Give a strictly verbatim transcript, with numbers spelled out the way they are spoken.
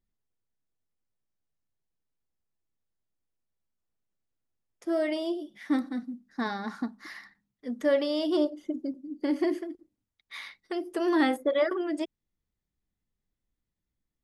थोड़ी हाँ, थोड़ी तुम हंस रहे हो मुझे।